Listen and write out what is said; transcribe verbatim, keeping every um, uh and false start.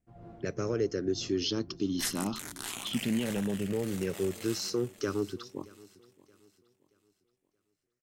La parole est à Monsieur Jacques Pélissard, pour soutenir l'amendement numéro deux cent quarante-trois.